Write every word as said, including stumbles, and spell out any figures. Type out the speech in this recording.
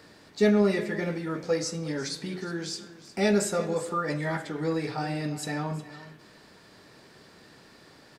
Generally, if you're going to be replacing your speakers and a subwoofer and you're after really high-end sound,